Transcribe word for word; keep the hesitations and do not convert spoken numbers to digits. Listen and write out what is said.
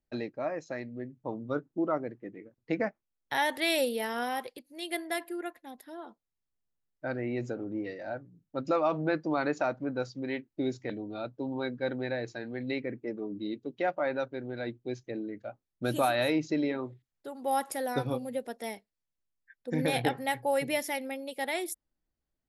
वाले का assignment homework पूरा करके देगा, ठीक है। अरे यार, इतनी गंदा क्यों रखना था? अरे ये जरूरी है यार। मतलब अब मैं तुम्हारे साथ में दस मिनट क्विज खेलूंगा, तुम अगर मेरा असाइनमेंट नहीं करके दोगी तो क्या फायदा फिर मेरा क्विज खेलने का। मैं तो आया ही इसीलिए हूँ। तुम बहुत चालाक हो, तो मुझे पता है। तुमने अपना कोई भी असाइनमेंट नहीं करा है।